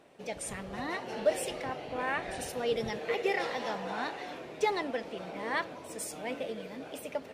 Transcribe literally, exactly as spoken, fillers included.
Bijaksana, bersikaplah sesuai dengan ajaran agama, jangan bertindak sesuai keinginan istri kepala.